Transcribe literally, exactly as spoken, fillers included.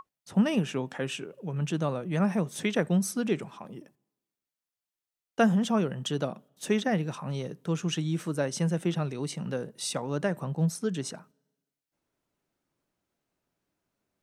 从那个时候开始，我们知道了原来还有催债公司这种行业。但很少有人知道，催债这个行业多数是依附在现在非常流行的小额贷款公司之下。